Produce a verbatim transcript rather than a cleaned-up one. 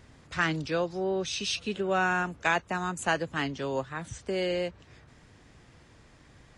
پنجاه و شش کیلو هم، قدم هم صد و پنجاه و هفت.